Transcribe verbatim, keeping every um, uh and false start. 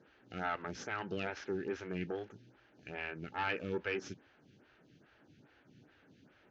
Uh, my Sound Blaster is enabled, and I O basic